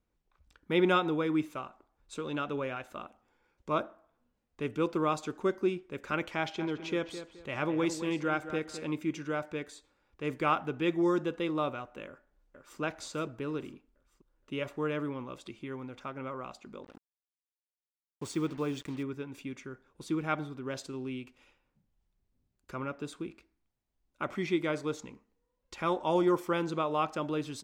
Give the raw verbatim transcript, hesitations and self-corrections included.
Maybe not in the way we thought. Certainly not the way I thought. But they've built the roster quickly. They've kind of cashed in their chips. They haven't wasted any draft picks, any future draft picks. They've got the big word that they love out there, flexibility. The F word everyone loves to hear when they're talking about roster building. We'll see what the Blazers can do with it in the future. We'll see what happens with the rest of the league coming up this week. I appreciate you guys listening. Tell all your friends about Locked On Blazers.